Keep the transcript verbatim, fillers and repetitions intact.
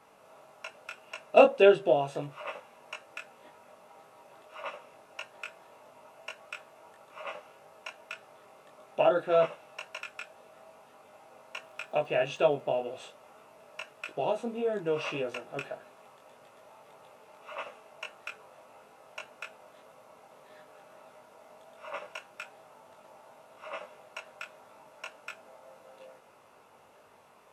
Oh, there's Blossom. Buttercup. Okay, I just dealt with Bubbles. Is Blossom here? No, she isn't. Okay.